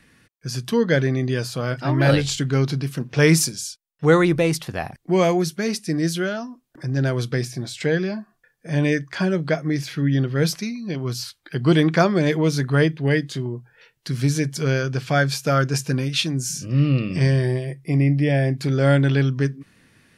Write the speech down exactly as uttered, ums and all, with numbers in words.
as a tour guide in India, so I, oh, I managed really? to go to different places. Where were you based for that? Well, I was based in Israel, and then I was based in Australia. And it kind of got me through university. It was a good income, and it was a great way to to visit uh, the five-star destinations mm. uh, in India and to learn a little bit